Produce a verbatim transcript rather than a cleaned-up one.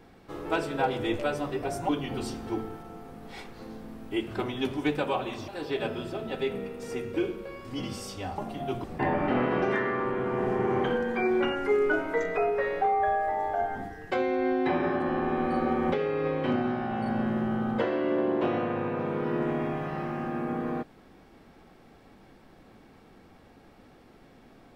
Pas une arrivée, pas un dépassement, connu d'aussitôt. Et comme il ne pouvait avoir les yeux, partageait la besogne avec ses deux miliciens qu'il ne